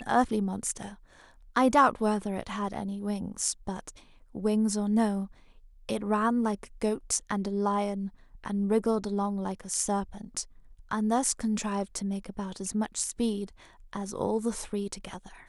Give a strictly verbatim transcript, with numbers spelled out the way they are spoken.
earthly monster. I doubt whether it had any wings, but, wings or no, it ran like a goat and a lion, and wriggled along like a serpent, and thus contrived to make about as much speed as all the three together.